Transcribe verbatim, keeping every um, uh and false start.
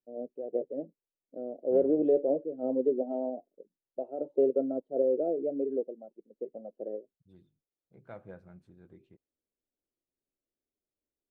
क्या कहते हैं ओवरव्यू ले पाऊँ कि हाँ मुझे वहाँ बाहर सेल करना अच्छा रहेगा या मेरी लोकल मार्केट में सेल करना अच्छा रहेगा। जी, ये काफ़ी आसान चीज़ है देखिए।